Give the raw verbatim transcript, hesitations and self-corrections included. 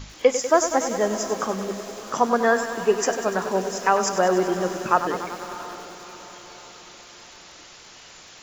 Its first residents were com commoners evicted from their homes elsewhere within the Republic.